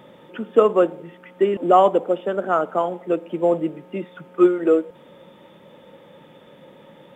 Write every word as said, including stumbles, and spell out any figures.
Tout ça va se discuter lors de prochaines rencontres là, qui vont débuter sous peu, là.